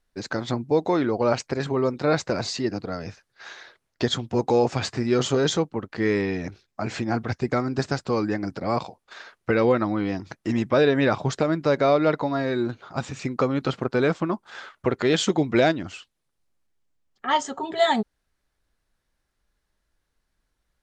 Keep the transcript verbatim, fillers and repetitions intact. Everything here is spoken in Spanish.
descansa un poco y luego a las tres vuelvo a entrar hasta las siete otra vez. Que es un poco fastidioso eso porque al final prácticamente estás todo el día en el trabajo. Pero bueno, muy bien. Y mi padre, mira, justamente acabo de hablar con él hace cinco minutos por teléfono porque hoy es su cumpleaños. Ah, es su cumpleaños.